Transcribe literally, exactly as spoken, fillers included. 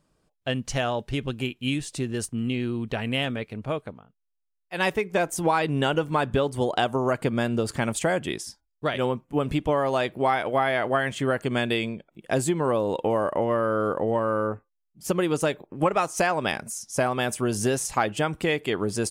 until people get used to this new dynamic in Pokemon. And I think that's why none of my builds will ever recommend those kind of strategies. Right. You know, when, when people are like, why why why aren't you recommending Azumarill or or or somebody was like, what about Salamence? Salamence resists high jump kick, it resists